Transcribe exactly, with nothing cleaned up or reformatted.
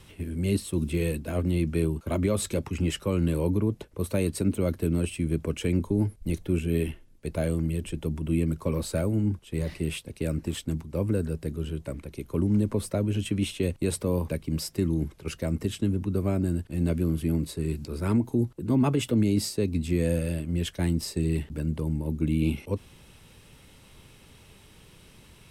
W miejscu, gdzie dawniej był hrabiowski, a później szkolny ogród, powstaje Centrum Aktywności i Wypoczynku. Niektórzy pytają mnie, czy to budujemy koloseum, czy jakieś takie antyczne budowle, dlatego że tam takie kolumny powstały. Rzeczywiście jest to w takim stylu troszkę antycznym wybudowane, nawiązujący do zamku. No, ma być to miejsce, gdzie mieszkańcy będą mogli od